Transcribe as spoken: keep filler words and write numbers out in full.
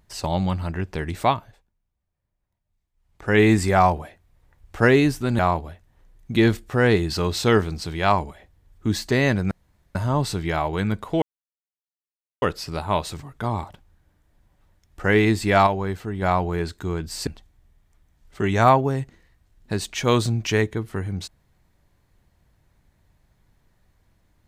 Psalm one hundred thirty-five. Praise Yahweh. Praise the Yahweh. Give praise, O servants of Yahweh, who stand in the house of Yahweh, in the courts of the house of our God. Praise Yahweh, for Yahweh is good. For Yahweh has chosen Jacob for himself.